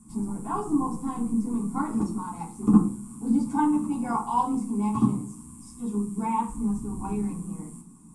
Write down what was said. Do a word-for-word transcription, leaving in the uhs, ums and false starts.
That was the most time-consuming part in this mod, actually, was just trying to figure out all these connections. It's just rats nest of wiring here.